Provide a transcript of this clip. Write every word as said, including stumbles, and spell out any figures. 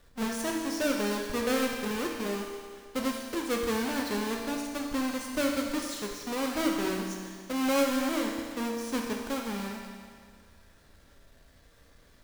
My self is over, prevailed in Whitmore. It is easy to imagine what must have been the state of districts more vigorous and more remote from the seat of government.